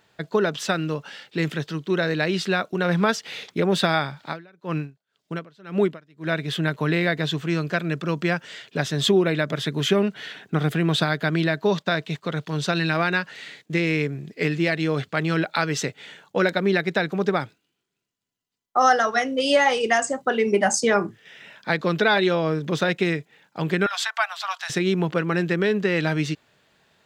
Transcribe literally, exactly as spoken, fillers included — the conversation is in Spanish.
colapsando la infraestructura de la isla una vez más, y vamos a hablar con una persona muy particular, que es una colega que ha sufrido en carne propia la censura y la persecución. Nos referimos a Camila Costa, que es corresponsal en La Habana del diario español A B C. Hola Camila, ¿qué tal? ¿Cómo te va? Hola, buen día y gracias por la invitación. Al contrario, vos sabés que, aunque no lo sepas, nosotros te seguimos permanentemente, las visitas